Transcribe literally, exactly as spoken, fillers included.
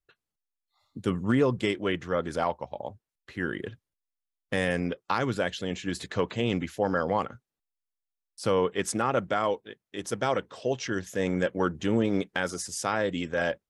the real gateway drug is alcohol, period. And I was actually introduced to cocaine before marijuana. So it's not about, it's about a culture thing that we're doing as a society that